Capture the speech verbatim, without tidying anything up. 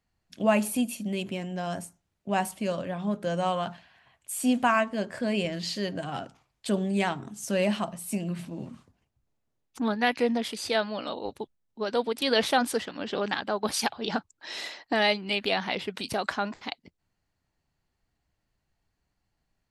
Y City 那边的 Westfield，然后得到了七八个科研室的中样，所以好幸福。哦，那真的是羡慕了，我不，我都不记得上次什么时候拿到过小样，看来你那边还是比较慷慨的。